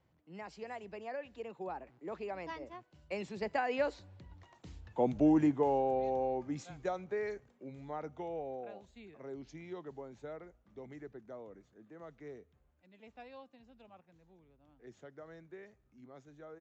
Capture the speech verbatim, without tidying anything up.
Nacional y Peñarol quieren jugar, lógicamente, cancha. En sus estadios. Con público visitante, un marco reducido, reducido que pueden ser dos mil espectadores. El tema que... En el estadio vos tenés otro margen de público también. Exactamente, y más allá de...